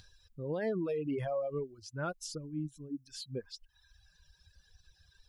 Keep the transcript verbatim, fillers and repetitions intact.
The landlady, however, was not so easily dismissed.